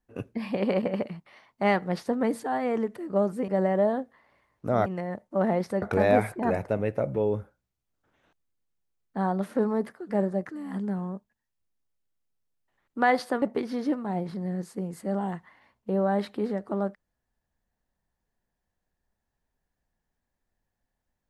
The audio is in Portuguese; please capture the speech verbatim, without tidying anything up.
É, mas também só ele tá igualzinho, galera. Não, a Sim, né? O resto é que tá dando Claire, Claire certo. também tá boa. Ah, não fui muito com a cara da Claire, não. Mas também pedi demais, né? Assim, sei lá. Eu acho que já coloquei